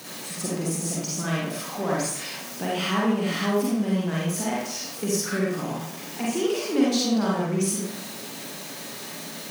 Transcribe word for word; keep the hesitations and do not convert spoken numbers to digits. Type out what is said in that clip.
It's a business of design, of course, but having a healthy money mindset is critical. I think I mentioned on a recent